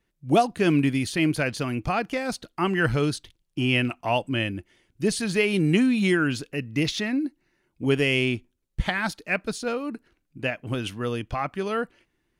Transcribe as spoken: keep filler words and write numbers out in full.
Welcome to the Same Side Selling Podcast. I'm your host, Ian Altman. This is a New Year's edition with a past episode that was really popular.